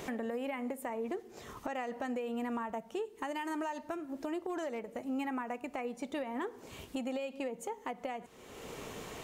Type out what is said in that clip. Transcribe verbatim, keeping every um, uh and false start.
ഉണ്ടല്ലോ ഈ രണ്ട് സൈഡും ഒരല്പം ദേ ഇങ്ങനെ മടക്കി, അതിനാണ് നമ്മൾ അല്പം തുണി കൂടുതലെടുത്ത് ഇങ്ങനെ മടക്കി തയ്ച്ചിട്ട് വേണം ഇതിലേക്ക് വെച്ച് അറ്റാച്ച്.